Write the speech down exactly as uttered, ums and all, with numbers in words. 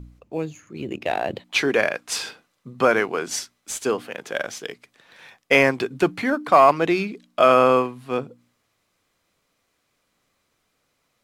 was really good. True that, but it was still fantastic. And the pure comedy of